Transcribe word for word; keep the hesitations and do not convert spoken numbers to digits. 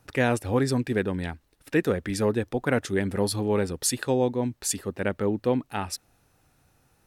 Podcast Horizonty vedomia. V tejto epizóde pokračujem v rozhovore so psychológom, psychoterapeutom a